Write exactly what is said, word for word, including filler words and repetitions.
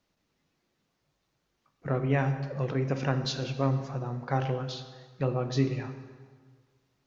Però aviat el rei de França es va enfadar amb Carles i el va exiliar.